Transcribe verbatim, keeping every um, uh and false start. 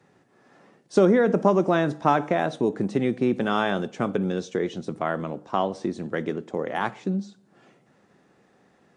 So here at the Public Lands Podcast, we'll continue to keep an eye on the Trump administration's environmental policies and regulatory actions.